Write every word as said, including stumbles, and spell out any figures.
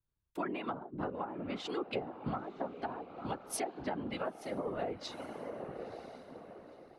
पूर्णिमा भगवान विष्णु के महासप्ताह मत्स्य जन्म दिवस से हो अछि।